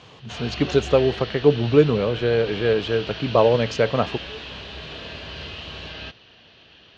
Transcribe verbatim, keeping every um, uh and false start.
si vždycky představuji fakt jako bublinu, jo? Že, že, že taký balón, jak se jako nafoukne.